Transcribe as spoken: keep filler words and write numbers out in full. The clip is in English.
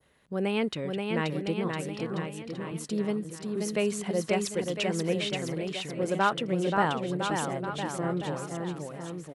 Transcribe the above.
When they entered, when they entered Maggie did not, Maggie did not, did not. Stephen, whose face had a desperate determination, was about to ring the bell when she said, "Firm voice."